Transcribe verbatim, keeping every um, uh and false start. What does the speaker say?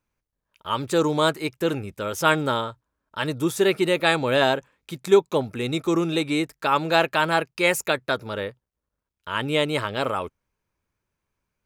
आमच्या रूमांत एक तर नितळसाण ना आनी दुसरें कितें काय म्हळ्यार कितल्यो कंप्लेनी करून लेगीत कामगार कानार केंस काडटात मरे. आनी आनी हांगां रावचें